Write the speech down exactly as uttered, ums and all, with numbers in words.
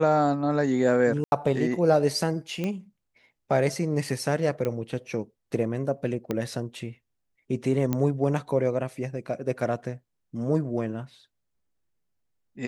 la, no la llegué a ver. La Y, película de Shang-Chi parece innecesaria, pero muchacho, tremenda película es Shang-Chi. Y tiene muy buenas coreografías de, ka- de karate, muy buenas. y